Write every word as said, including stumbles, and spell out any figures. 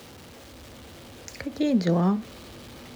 какие дела